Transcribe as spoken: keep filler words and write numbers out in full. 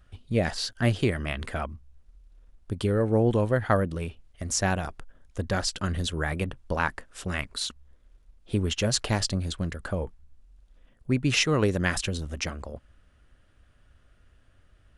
Yes, I hear, man-cub. Bagheera rolled over hurriedly and sat up, the dust on his ragged, black flanks. He was just casting his winter coat. We be surely the masters of the jungle.